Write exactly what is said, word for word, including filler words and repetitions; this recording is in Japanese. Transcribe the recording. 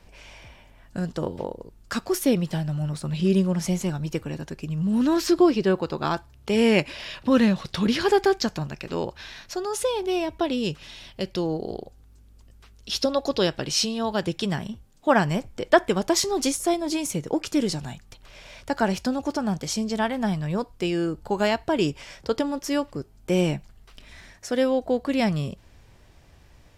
うんと過去性みたいなものをそのヒーリングの先生が見てくれた時にものすごいひどいことがあって、もうね鳥肌立っちゃったんだけど、そのせいでやっぱりえっと人のことをやっぱり信用ができない。ほらねって、だって私の実際の人生で起きてるじゃないって、だから人のことなんて信じられないのよっていう子がやっぱりとても強くって、それをこうクリアに